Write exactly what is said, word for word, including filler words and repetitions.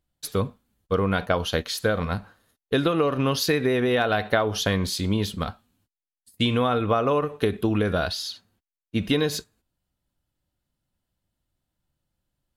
esto por una causa externa, el dolor no se debe a la causa en sí misma, sino al valor que tú le das. Y tienes